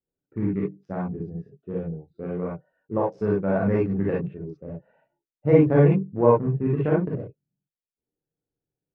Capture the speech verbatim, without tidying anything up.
Puget Sound Business Journal. So uh, lots of uh, amazing credentials there. Hey Tony, welcome to the show today.